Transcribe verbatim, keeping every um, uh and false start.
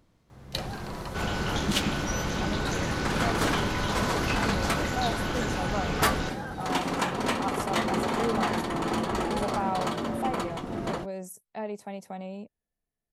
Early twenty twenty,